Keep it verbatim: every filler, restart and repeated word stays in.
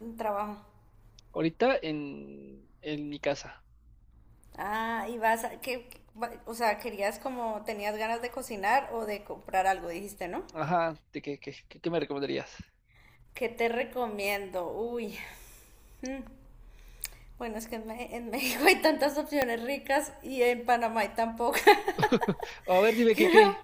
trabajo? Ahorita en, en mi casa. Ah, y vas a, que, o sea, querías como, tenías ganas de cocinar o de comprar algo, dijiste, ¿no? Ajá, ¿de qué, qué, qué, qué me recomendarías? ¿Qué te recomiendo? Uy, mm, bueno, es que en, Me- en México hay tantas opciones ricas y en Panamá hay tan pocas. A ver, dime qué, qué.